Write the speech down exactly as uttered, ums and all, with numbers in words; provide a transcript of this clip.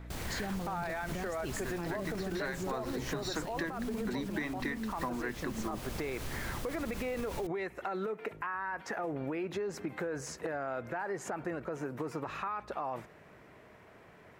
Hi, I'm Sharad Kudin. Welcome to Let's Talk, the show that's all about bringing repainted from red to blue of the day. We're going to begin with a look at uh, wages, because uh, that is something that goes, that goes to the heart of